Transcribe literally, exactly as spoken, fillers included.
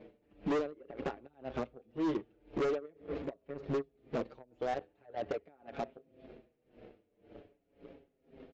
มีรายละเอียดต่างๆได้นะครับผมที่ ดับเบิลยู ดับเบิลยู ดับเบิลยู ดอท เฟซบุ๊ก ดอท คอม สแลช ไทยแลนด์ ไทก้า นะครับ